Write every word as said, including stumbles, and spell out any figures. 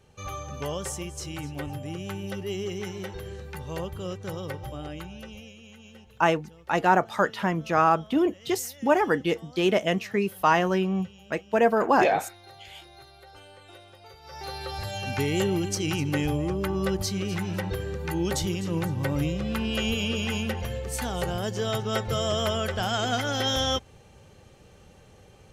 I I got a part-time job doing just whatever, d data entry, filing, like whatever it was. Yeah.